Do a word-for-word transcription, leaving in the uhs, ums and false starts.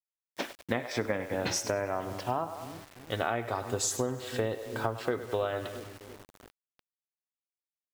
Next, we're going to get started on the top, and I got the Slim Fit Comfort Blend